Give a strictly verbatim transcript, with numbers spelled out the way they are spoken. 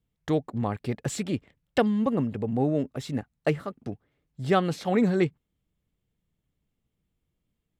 Stock market ꯑꯁꯤꯒꯤ ꯇꯝꯕ ꯉꯝꯗꯕ ꯃꯑꯣꯡ ꯑꯁꯤꯅ ꯑꯩꯍꯥꯛꯄꯨ ꯌꯥꯝꯅ ꯁꯥꯎꯅꯤꯡꯍꯜꯂꯤ ꯫